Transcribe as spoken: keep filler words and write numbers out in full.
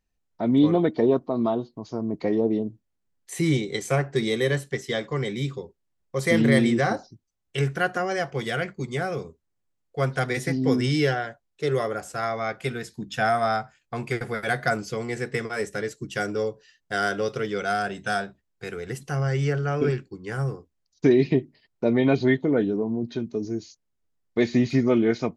A mí no Por... me caía tan mal, o sea, me caía bien. Sí, exacto, y él era especial con el hijo. O sea, en Sí, sí, realidad, sí. él trataba de apoyar al cuñado cuantas veces Sí, podía, que lo abrazaba, que lo escuchaba, aunque fuera cansón ese tema de estar escuchando al otro llorar y tal, pero él estaba ahí al lado del cuñado. sí. También a su hijo lo ayudó mucho, entonces, pues sí, sí dolió esa